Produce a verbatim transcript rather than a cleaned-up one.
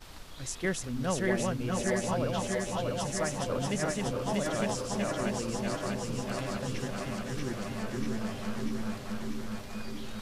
I scarcely know what one knows since I have a mistress.